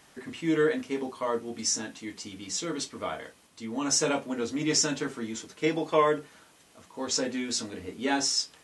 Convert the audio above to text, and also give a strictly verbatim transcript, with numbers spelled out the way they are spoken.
Your computer and cable card will be sent to your T V service provider. Do you want to set up Windows Media Center for use with the cable card? Of course I do, so I'm going to hit yes.